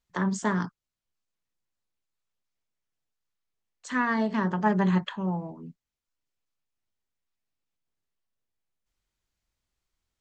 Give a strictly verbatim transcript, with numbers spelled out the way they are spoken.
ตามสั่งใช่ค่ะต้องไปบรรทัดทอง